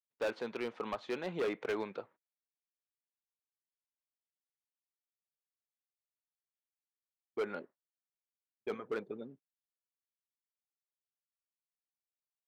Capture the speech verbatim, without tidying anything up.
Da al centro de informaciones y ahí pregunta. Bueno, yo me pregunto también.